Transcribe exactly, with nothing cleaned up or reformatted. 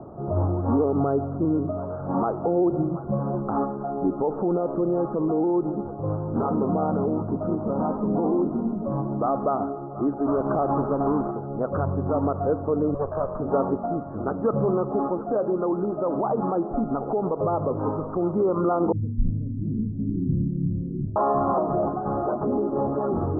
You're my king, my odi. Nipofuna tonyesha lodi. Na ndo maana ukituza hatu moji. Baba, hizi nyakati za mwisho, nyakati za mateso ni nyakati za vitisho. Najua tunakukosea, unauliza why my people. Nakuomba Baba, utufungie mlango.